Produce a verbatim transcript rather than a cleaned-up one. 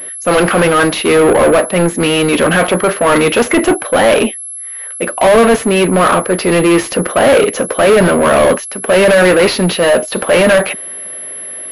someone coming on to you or what things mean. You don't have to perform. You just get to play. Like, all of us need more opportunities to play, to play in the world, to play in our relationships, to play in our